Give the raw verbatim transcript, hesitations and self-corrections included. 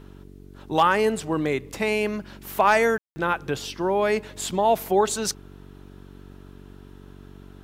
Lions were made tame. Fire did not destroy. Small forces